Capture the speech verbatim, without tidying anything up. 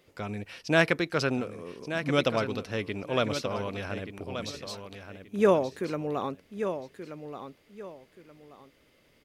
Niin sinä ehkä pikkasen myötävaikutat Heikin olemassaoloon ja hänen puhumiseen. Joo, kyllä mulla on. Joo, kyllä mulla on. Joo, kyllä mulla on.